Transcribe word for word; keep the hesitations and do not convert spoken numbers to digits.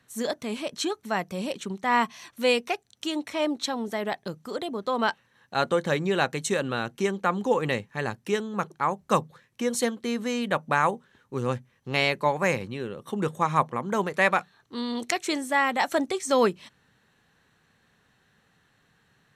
giữa thế hệ trước và thế hệ chúng ta về cách kiêng khem trong giai đoạn ở cữ đấy bố Tôm ạ? À, tôi thấy như là cái chuyện mà kiêng tắm gội này, hay là kiêng mặc áo cộc, kiêng xem tivi, đọc báo. Ui thôi, nghe có vẻ như không được khoa học lắm đâu mẹ Tép ạ. Ừ, các chuyên gia đã phân tích rồi.